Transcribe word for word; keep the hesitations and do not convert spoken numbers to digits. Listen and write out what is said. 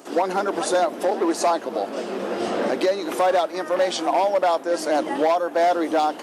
one hundred percent fully recyclable. Again, you can find out information all about this at water battery dot com.